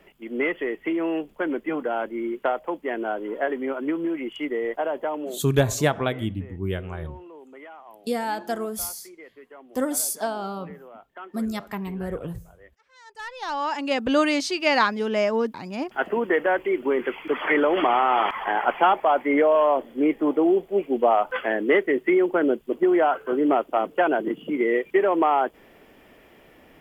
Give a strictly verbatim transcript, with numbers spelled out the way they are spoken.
ဒီမဲဆွယ်စီယုံခွင့်မပြုတာဒီစာထုတ်ပြန်တာဒီအဲ့လိုမျိုးအမျိုးမျိုးကြီးရှိတယ်အဲ့ဒါကြောင့်မို့ sudah siap lagi di buku yang lain ya terus terus uh, menyiapkan yang baru lah တားရရောအငယ်ဘလို့တွေရှိခဲ့တာမျိုးလဲဟိုအငယ်အထူးဒေတာတိကွင်တစ်ခေလုံးမှာအခြားပါတီရောမိတူတူပုကူပါမဲဆွယ်စီယုံခွင့်မပြုရဆိုပြီးမှစာပြနာလေးရှိတယ်ပြီးတော့မှ